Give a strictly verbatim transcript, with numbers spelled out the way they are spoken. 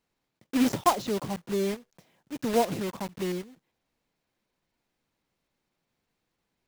If it's hot, she will complain. Need to walk, she will complain.